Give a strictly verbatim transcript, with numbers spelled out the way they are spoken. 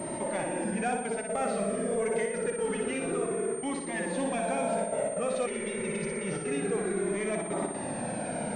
y dar pues el paso, porque este movimiento busca en suma causa no solo inscrito en la